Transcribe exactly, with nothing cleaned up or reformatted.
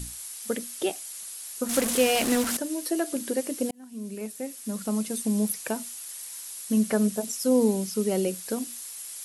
¿Por qué? Pues porque me gusta mucho la cultura que tienen los ingleses, me gusta mucho su música, me encanta su, su dialecto